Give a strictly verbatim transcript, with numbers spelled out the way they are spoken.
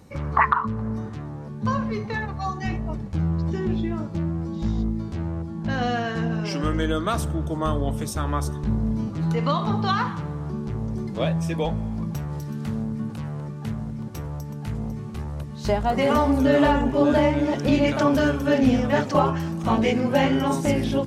D'accord. Oh putain, le bordel, je te jure. Euh... Je me mets le masque ou comment? Ou on fait ça en masque? C'est bon pour toi? Ouais, c'est bon. Cher adhérent de la Bourdaine, il est temps de venir vers toi. Prends des nouvelles en séjour.